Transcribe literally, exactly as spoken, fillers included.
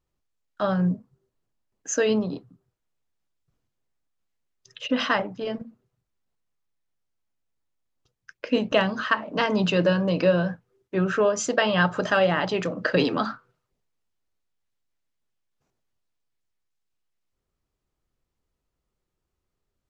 嗯，所以你去海边可以赶海，那你觉得哪个，比如说西班牙、葡萄牙这种可以吗？